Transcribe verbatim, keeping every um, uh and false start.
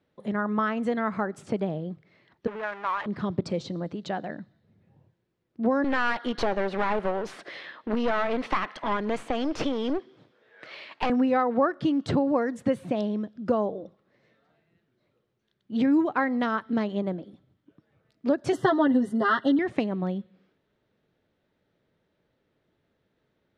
in our minds and our hearts today that we are not in competition with each other. We're not each other's rivals. We are, in fact, on the same team, and we are working towards the same goal. You are not my enemy. Look to someone who's not in your family